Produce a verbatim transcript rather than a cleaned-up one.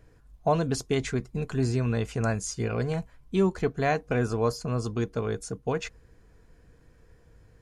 Он обеспечивает инклюзивное финансирование и укрепляет производственно-сбытовые цепочки,